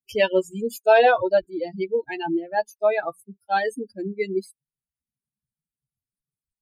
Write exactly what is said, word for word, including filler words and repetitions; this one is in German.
Kerosinsteuer oder die Erhebung einer Mehrwertsteuer auf Flugreisen können wir nicht